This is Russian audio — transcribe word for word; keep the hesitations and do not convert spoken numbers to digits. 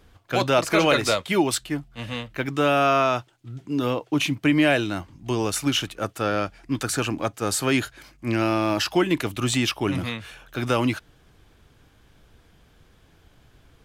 когда вот, открывались когда. киоски, угу. когда э, очень премиально было слышать от, э, ну, так скажем, от э, своих э, школьников, друзей школьных, угу. когда у них